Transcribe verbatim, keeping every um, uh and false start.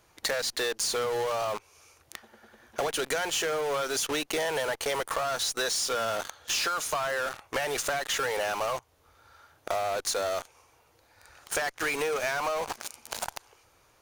tested. So um, I went to a gun show uh, this weekend, and I came across this uh, Surefire manufacturing ammo. Uh, it's a factory new ammo.